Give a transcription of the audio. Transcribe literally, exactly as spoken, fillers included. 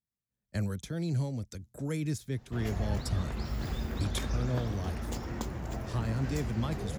and returning home with the greatest victory of all time, eternal life. Hi, I'm David Michaels.